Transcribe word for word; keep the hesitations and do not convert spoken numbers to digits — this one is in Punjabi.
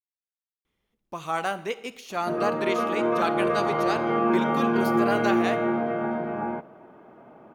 ਪਹਾੜਾਂ ਦੇ ਇੱਕ ਸ਼ਾਨਦਾਰ ਦ੍ਰਿਸ਼ ਲਈ ਜਾਗਣ ਦਾ ਵਿਚਾਰ ਬਿਲਕੁਲ ਉਸ ਤਰ੍ਹਾਂ ਦਾ ਹੈ।